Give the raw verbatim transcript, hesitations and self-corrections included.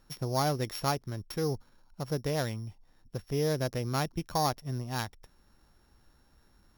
the wild excitement, too, of the daring, the fear that they might be caught in the act.